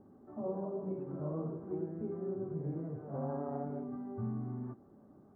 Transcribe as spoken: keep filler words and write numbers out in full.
Hold me closely to his heart.